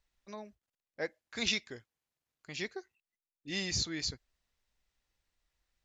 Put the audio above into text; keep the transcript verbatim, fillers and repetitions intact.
Não. É canjica. Canjica? Isso, isso.